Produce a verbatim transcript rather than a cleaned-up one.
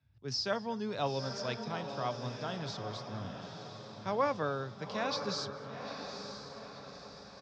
with several new elements like time travel and dinosaurs thrown in. However, the cast is